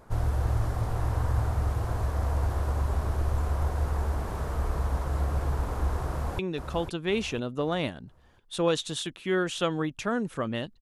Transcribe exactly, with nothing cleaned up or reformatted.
The cultivation of the land, so as to secure some return from it,